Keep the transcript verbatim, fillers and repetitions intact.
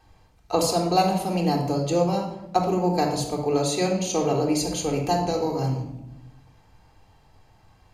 El semblant efeminat del jove ha provocat especulacions sobre la bisexualitat de Gauguin.